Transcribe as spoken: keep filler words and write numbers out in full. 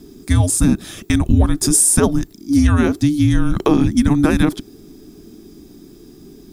skill set in order to sell it year after year, uh, you know, night after